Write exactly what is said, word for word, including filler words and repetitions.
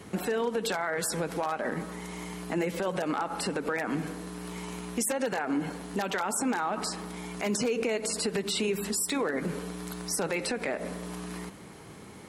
Fill the jars with water. And they filled them up to the brim. He said to them, now draw some out and take it to the chief steward. So they took it.